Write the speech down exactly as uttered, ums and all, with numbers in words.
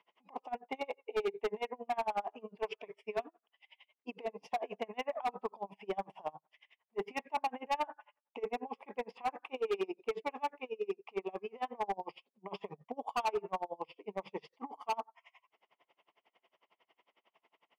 importante eh, tener una introspección y pensar y tener autoconfianza. De cierta manera, tenemos que pensar que, que es verdad que, que la vida nos, nos empuja y nos, y nos estruja,